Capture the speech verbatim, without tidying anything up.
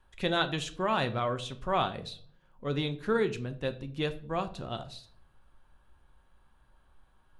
cannot describe our surprise or the encouragement that the gift brought to us.